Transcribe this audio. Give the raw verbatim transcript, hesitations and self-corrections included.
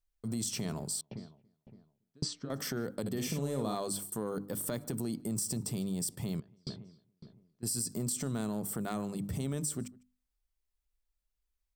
of these channels. This structure additionally allows for effectively instantaneous payments. This is instrumental for not only payments which